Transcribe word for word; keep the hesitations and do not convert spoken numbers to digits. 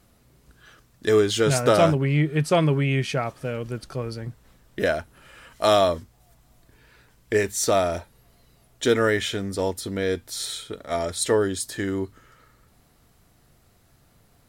It was just no, it's uh, on the Wii U. It's on the Wii U shop though. That's closing. Yeah, um, it's uh, Generations Ultimate, uh, Stories two.